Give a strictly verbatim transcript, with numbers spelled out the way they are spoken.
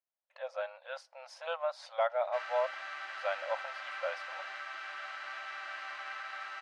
er seinen ersten Silver Slugger Award für seine Offensivleistungen.